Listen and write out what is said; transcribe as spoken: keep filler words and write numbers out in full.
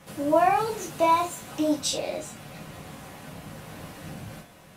World's best beaches.